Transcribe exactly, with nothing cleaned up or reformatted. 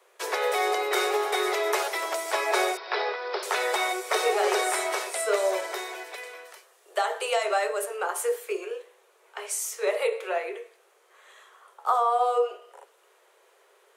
Okay guys, so that D I Y was a massive fail. I swear I tried. Um,